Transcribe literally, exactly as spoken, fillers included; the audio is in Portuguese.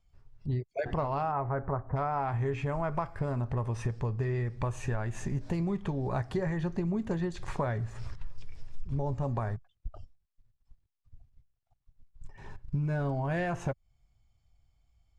E vai pra lá, vai pra cá, a região é bacana pra você poder passear. E, e tem muito, aqui a região tem muita gente que faz mountain bike. Não, essa